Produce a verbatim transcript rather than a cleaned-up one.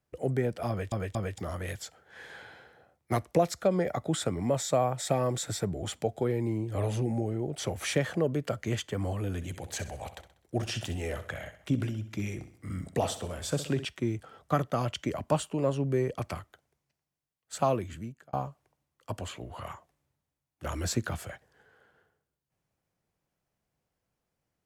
oběd a věčná věc. Nad plackami a kusem masa sám se sebou spokojený rozumuju, co všechno by tak ještě mohli lidi potřebovat. Určitě nějaké kyblíky, plastové sesličky, kartáčky a pastu na zuby a tak. Sálik žvíká a poslouchá. Dáme si kafe.